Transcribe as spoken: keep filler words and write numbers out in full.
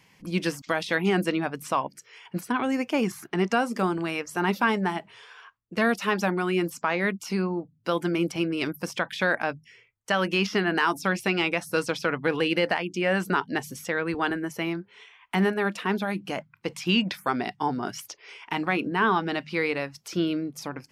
you just brush your hands and you have it solved. And it's not really the case. And it does go in waves. And I find that there are times I'm really inspired to build and maintain the infrastructure of delegation and outsourcing. I guess those are sort of related ideas, not necessarily one and the same. And then there are times where I get fatigued from it almost. And right now I'm in a period of team sort of